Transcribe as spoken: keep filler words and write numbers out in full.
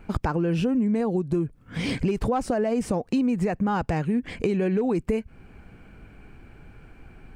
par le jeu numéro deux. Les trois soleils sont immédiatement apparus et le lot était